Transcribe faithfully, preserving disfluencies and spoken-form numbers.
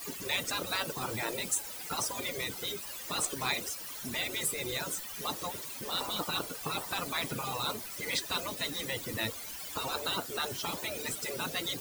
నేచర్లాండ్ Organics kasuri methi first bites baby cereals ಮತ್ತು ಮಾಮಾ earth after bite roll on ಇವಿಷ್ಟನ್ನು ತೆಗಿಬೇಕಿದೆ. ಅವನ್ನ ನನ್ನ ಶಾಪಿಂಗ್ ಲಿಸ್ಟ್ ಇಂದ ತೆಗಿ.